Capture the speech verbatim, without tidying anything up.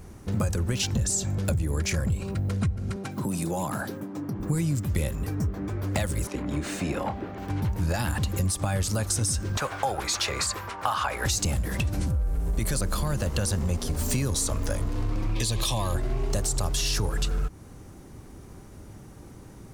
by the richness of your journey. Who you are, where you've been, everything you feel. That inspires Lexus to always chase a higher standard. Because a car that doesn't make you feel something is a car that stops short